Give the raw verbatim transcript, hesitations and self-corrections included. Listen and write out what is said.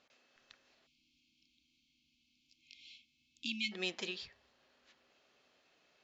имя дмитрий